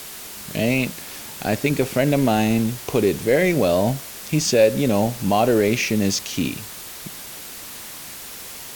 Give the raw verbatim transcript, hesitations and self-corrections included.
right? I think a friend of mine put it very well. He said, you know, moderation is key.